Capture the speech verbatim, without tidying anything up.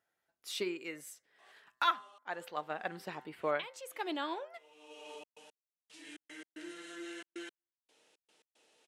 She is, ah, I just love her and I'm so happy for her. And she's coming on.